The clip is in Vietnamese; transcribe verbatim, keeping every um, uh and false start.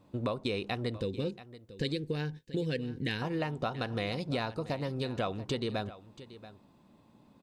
bảo vệ an ninh tổ quốc. Thời gian qua, mô hình đã lan tỏa mạnh mẽ và có khả năng nhân rộng trên địa bàn